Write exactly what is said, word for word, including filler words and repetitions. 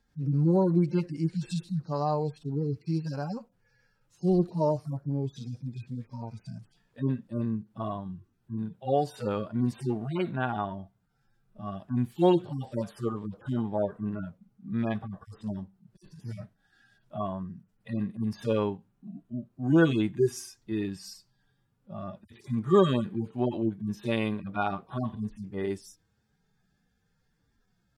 The more we get the ecosystem to allow us to really tease that out, full call for osmosis, I think, just makes a lot of sense. And, and, um, and also, I mean, so right now, uh, I mean, flow call, that's sort of a term of art in the manpower personnel business. Yeah. Um, and, and so, really, this is uh, congruent with what we've been saying about competency-based